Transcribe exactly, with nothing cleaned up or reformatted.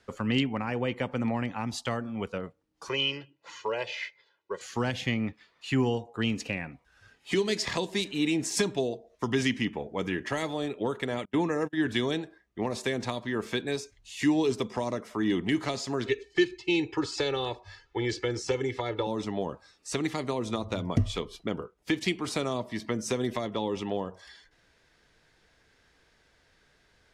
So for me, when I wake up in the morning, I'm starting with a clean, fresh, refreshing Huel Greens can. Huel makes healthy eating simple for busy people. Whether you're traveling, working out, doing whatever you're doing, you want to stay on top of your fitness, Huel is the product for you. New customers get fifteen percent off when you spend seventy-five dollars or more. seventy-five dollars is not that much. So remember, fifteen percent off, you spend seventy-five dollars or more.